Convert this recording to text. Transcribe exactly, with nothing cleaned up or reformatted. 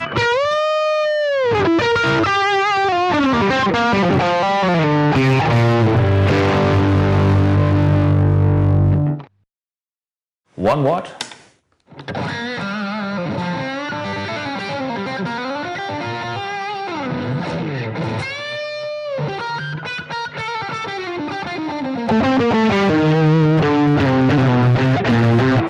One what?